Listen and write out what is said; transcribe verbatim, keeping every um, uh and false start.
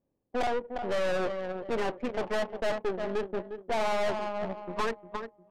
place where, you know, people dressed up as Missus Dogs,